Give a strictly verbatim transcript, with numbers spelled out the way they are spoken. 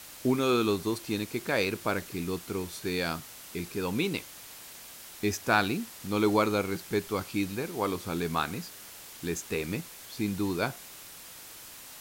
Uno de los dos tiene que caer para que el otro sea el que domine. Stalin no le guarda respeto a Hitler o a los alemanes, les teme, sin duda.